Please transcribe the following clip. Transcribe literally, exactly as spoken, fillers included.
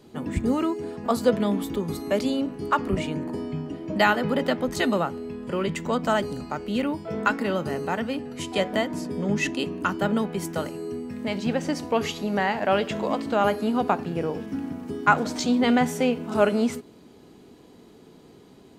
šňůru, ozdobnou stuhu s peřím a pružinku. Dále budete potřebovat ruličku od toaletního papíru, akrylové barvy, štětec, nůžky a tavnou pistoli. Nejdříve si sploštíme roličku od toaletního papíru a ustříhneme si horní